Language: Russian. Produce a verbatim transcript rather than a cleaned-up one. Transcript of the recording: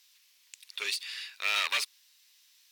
То есть, э, воз-